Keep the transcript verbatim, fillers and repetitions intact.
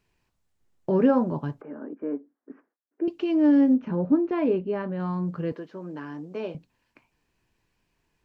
어려운 것 같아요. 이제 스피킹은 저 혼자 얘기하면 그래도 좀 나은데